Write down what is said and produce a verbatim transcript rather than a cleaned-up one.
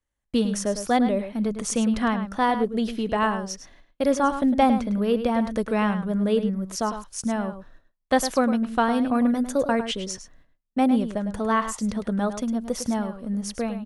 Being so slender and at the same time clad with leafy boughs, it is often bent and weighed down to the ground when laden with soft snow, thus forming fine ornamental arches, many of them to last until the melting of the snow in the spring.